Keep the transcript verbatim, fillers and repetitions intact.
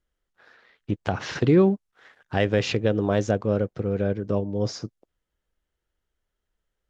e tá frio. Aí vai chegando mais agora pro horário do almoço,